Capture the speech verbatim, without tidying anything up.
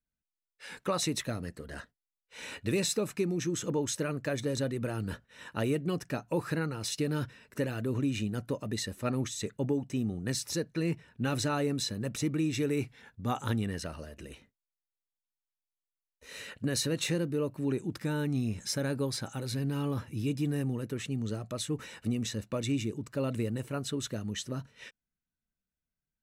Klasická metoda. Dvě stovky mužů z obou stran každé řady bran a jednotka ochranná stěna, která dohlíží na to, aby se fanoušci obou týmů nestřetli, navzájem se nepřiblížili, ba ani nezahlédli. Dnes večer bylo kvůli utkání Saragossa-Arsenal jedinému letošnímu zápasu, v němž se v Paříži utkala dvě nefrancouzská mužstva,